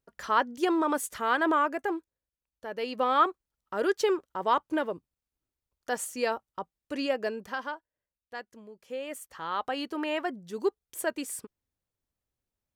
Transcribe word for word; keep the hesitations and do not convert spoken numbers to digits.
खाद्यं मम स्थानम् आगतं तदैवाम् अरुचिम् अवाप्नवम्। तस्य अप्रियगन्धः तत् मुखे स्थापयितुमेव जुगुप्सति स्म।